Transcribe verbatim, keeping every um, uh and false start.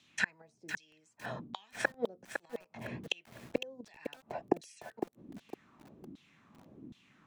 Alzheimer's disease often looks like a build-up of certain